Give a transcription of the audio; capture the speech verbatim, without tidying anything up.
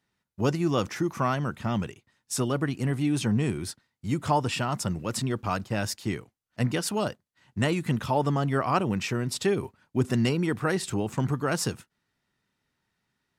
Whether you love true crime or comedy, celebrity interviews or news, you call the shots on what's in your podcast queue. And guess what? Now you can call them on your auto insurance too with the Name Your Price tool from Progressive.